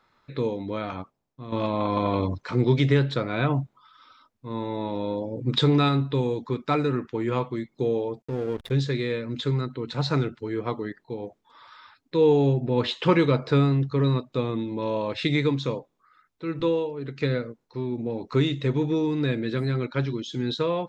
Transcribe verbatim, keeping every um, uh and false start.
또 뭐야 어 강국이 되었잖아요. 어 엄청난 또 그 달러를 보유하고 있고 또 전 세계에 엄청난 또 자산을 보유하고 있고 또 뭐 희토류 같은 그런 어떤 뭐 희귀금속들도 이렇게 그 뭐 거의 대부분의 매장량을 가지고 있으면서